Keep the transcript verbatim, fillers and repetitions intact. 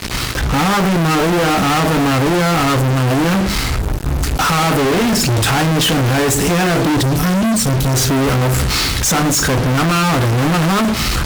Ave Maria, Ave Maria, Ave Maria. Ave ist lateinisch und heißt Ehrerbietung an, so etwas wie auf Sanskrit Nama oder Namaha.